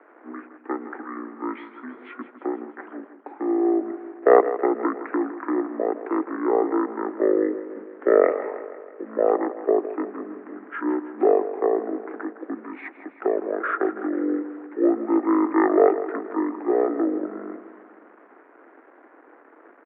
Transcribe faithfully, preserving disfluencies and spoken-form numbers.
Pan reinvestiții pentru că partea de cheltuieli materiale ne va ocupa o mare parte din buget. Dacă anul trecut discutam așa de o pondere relativ egală, un